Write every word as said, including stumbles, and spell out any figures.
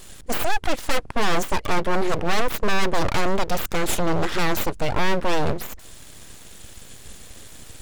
The secret fact was that Edwin had once more been under discussion in the house of the Orgreaves.